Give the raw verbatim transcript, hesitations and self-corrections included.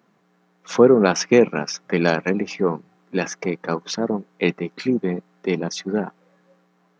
Fueron las guerras de religión las que causaron el declive de la ciudad.